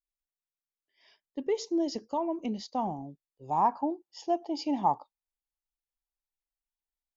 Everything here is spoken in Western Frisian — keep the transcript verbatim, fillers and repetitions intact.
De bisten lizze kalm yn 'e stân, de waakhûn sliept yn syn hok.